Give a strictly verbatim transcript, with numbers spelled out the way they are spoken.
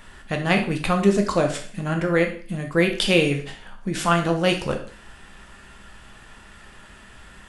At night we come to the cliff, and under it, in a great cave, we find a lakelet.